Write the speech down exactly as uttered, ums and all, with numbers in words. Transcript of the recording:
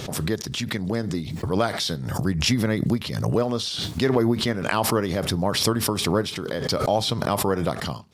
Don't forget that you can win the Relax and Rejuvenate Weekend, a wellness getaway weekend in Alpharetta. You have to March thirty-first to register at uh, awesome alpharetta dot com.